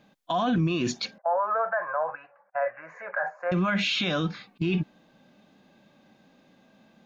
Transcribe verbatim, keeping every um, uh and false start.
All missed, although the Novik had received a severe shell hit.